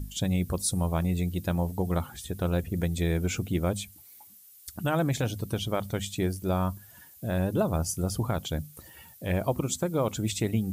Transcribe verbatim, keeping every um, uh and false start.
uproszczenie i podsumowanie. Dzięki temu w Google'ach się to lepiej będzie wyszukiwać. No ale myślę, że to też wartość jest dla, dla Was, dla słuchaczy. Oprócz tego oczywiście link